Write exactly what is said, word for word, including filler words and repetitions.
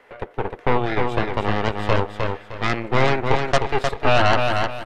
the portfolio or something like that. So, so I'm going to cut this off.